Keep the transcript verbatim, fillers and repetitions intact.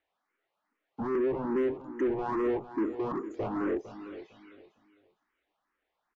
We will meet tomorrow before sunrise.